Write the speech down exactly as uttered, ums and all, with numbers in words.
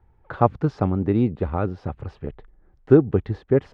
خفتہٕ سمندری جہاز سفرس پٮ۪ٹھ تہٕ بٔٹھس پٮ۪ٹھ